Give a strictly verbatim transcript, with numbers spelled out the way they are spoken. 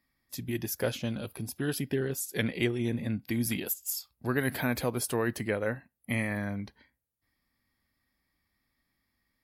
to be a discussion of conspiracy theorists and alien enthusiasts. We're going to kind of tell the story together, and